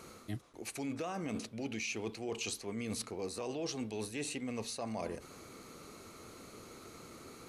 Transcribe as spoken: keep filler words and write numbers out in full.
Фундамент будущего творчества Минского заложен был здесь, именно в Самаре.